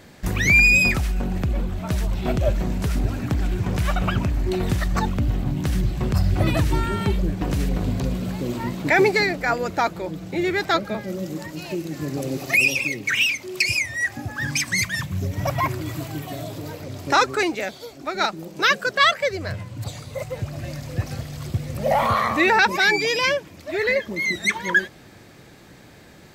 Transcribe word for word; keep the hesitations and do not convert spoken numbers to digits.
Kami jaga kamu tako. Ini dia tako. Tako ince. Baga. Nako tak edeyim ben. Do you have fun, Julie? Julie?